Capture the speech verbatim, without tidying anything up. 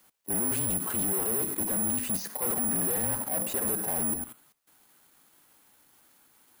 Le logis du prieuré est un édifice quadrangulaire en pierre de taille.